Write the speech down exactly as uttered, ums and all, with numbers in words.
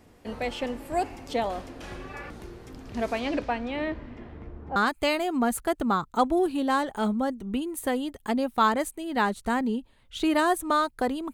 Passion fruit gel. Harapannya kedepannya uh... તેણે મસ્કતમાં Abu Hilal Ahmad બિન સઈદ અને ફારસની રાજધાની શિરાઝમાં કરીમ